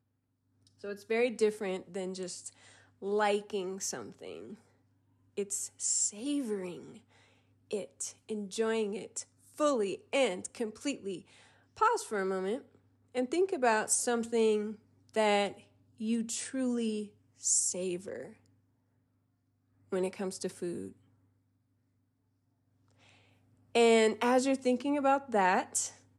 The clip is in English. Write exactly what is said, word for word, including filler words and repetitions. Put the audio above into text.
So it's very different than just liking something. It's savoring it, enjoying it fully and completely. Pause for a moment and think about something that you truly savor when it comes to food. And as you're thinking about that,